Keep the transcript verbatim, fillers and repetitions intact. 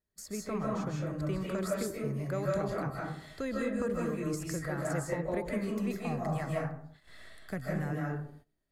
Svito Mašo in ob tem krstil enega otroka. To je bil prvi obisk Gaze po prekinitvi ognja. Kardinal